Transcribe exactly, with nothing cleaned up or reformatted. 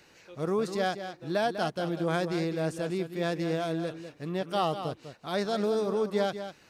روسيا لا تعتمد هذه الأساليب في هذه النقاط. أيضا روسيا